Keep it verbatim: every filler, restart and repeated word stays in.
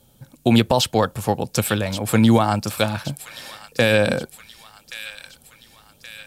om je paspoort bijvoorbeeld te verlengen of een nieuwe aan te vragen. Uh,